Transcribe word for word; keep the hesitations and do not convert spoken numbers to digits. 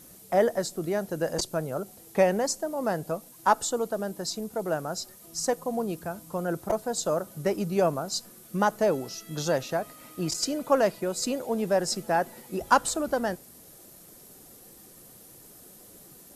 el estudiante de español que en este momento, absolutamente sin problemas, se comunica con el profesor de idiomas, Mateusz Grzesiak, y sin colegio, sin universidad, y absolutamente